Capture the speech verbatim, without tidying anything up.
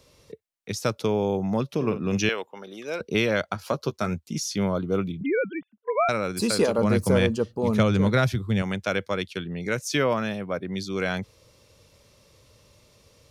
È stato molto lo longevo come leader e ha fatto tantissimo a livello di raddrizzare Sì, il sì, a Giappone raddrizzare come il il Giappone, calo certo. demografico, quindi aumentare parecchio l'immigrazione, varie misure anche